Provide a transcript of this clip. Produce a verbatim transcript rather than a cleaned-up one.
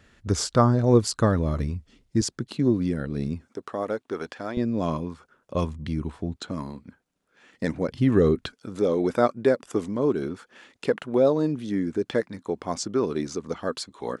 The style of Scarlatti is peculiarly the product of Italian love of beautiful tone, and what he wrote, though without depth of motive, kept well in view the technical possibilities of the harpsichord.